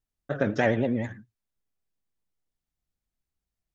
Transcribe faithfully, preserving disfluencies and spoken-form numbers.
ก็สนใจเรื่องเนี้ย